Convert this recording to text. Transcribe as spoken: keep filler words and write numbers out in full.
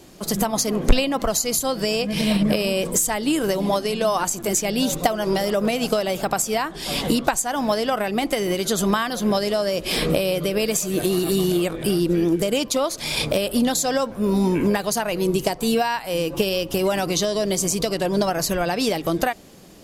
Estamos en pleno proceso de eh, salir de un modelo asistencialista, un modelo médico de la discapacidad y pasar a un modelo realmente de derechos humanos, un modelo de eh, deberes y, y, y, y derechos eh, y no solo una cosa reivindicativa eh, que, que bueno que yo necesito que todo el mundo me resuelva la vida, al contrario.